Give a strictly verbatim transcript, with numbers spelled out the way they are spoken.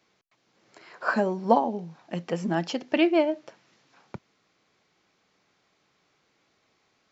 Hello — это значит привет.